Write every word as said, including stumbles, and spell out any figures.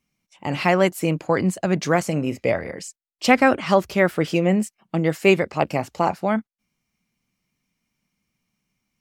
and highlights the importance of addressing these barriers. Check out Healthcare for Humans on your favorite podcast platform